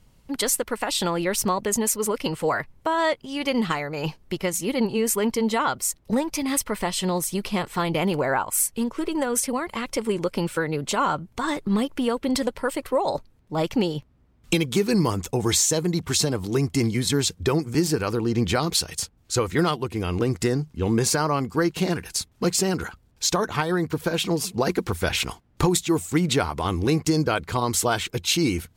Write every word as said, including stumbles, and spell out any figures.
Just the professional your small business was looking for. But you didn't hire me because you didn't use LinkedIn Jobs. LinkedIn has professionals you can't find anywhere else, including those who aren't actively looking for a new job, but might be open to the perfect role, like me. In a given month, over seventy percent of LinkedIn users don't visit other leading job sites. So if you're not looking on LinkedIn, you'll miss out on great candidates, like Sandra. Start hiring professionals like a professional. Post your free job on linkedin dot com slash achieve